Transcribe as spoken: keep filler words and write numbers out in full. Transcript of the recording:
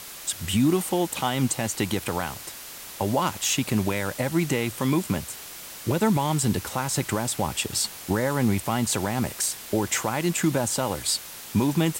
It's a beautiful, time-tested gift around. A watch she can wear every day for movement. Whether mom's into classic dress watches, rare and refined ceramics, or tried-and-true bestsellers, Movement